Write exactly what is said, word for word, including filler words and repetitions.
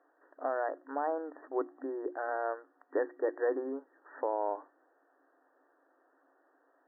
Alright, mine would be um, just get ready for